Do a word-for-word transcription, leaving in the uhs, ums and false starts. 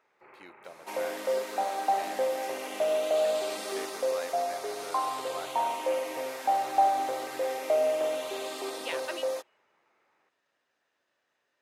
puked on the tracks, and, and he takes the blame, and it was the, the black guy. Yeah, I mean...